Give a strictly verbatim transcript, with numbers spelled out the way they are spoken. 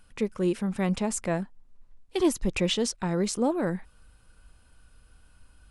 Electrically from Francesca. It is Patricia's iris lower.